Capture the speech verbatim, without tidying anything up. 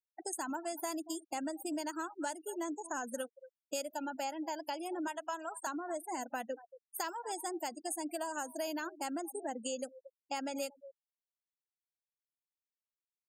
అటు సమావేశానికి ఎమ్మెల్సీ మినహా వర్గీయులంతా హాజరు. ఏరుకమ్మ పేరంటాల కళ్యాణ మండపంలో సమావేశం ఏర్పాటు. సమావేశానికి అధిక సంఖ్యలో హాజరైన ఎమ్మెల్సీ వర్గీయులు. ఎమ్మెల్యే